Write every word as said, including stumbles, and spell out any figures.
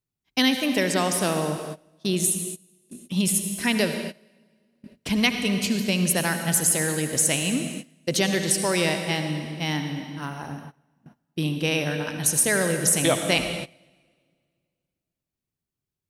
And I think there's also, he's he's kind of connecting two things that aren't necessarily the same. The gender dysphoria and, and uh, being gay are not necessarily the same yeah. thing.